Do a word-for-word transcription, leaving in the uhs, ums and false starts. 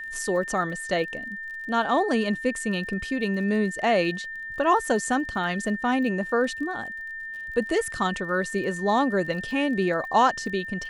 sorts are mistaken, not only in fixing and computing the moon's age, but also sometimes in finding the first month. But this controversy is longer than can be or ought to be contained